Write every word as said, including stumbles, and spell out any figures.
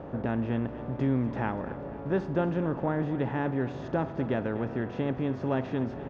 Dungeon Doom Tower. This dungeon requires you to have your stuff together with your champion selections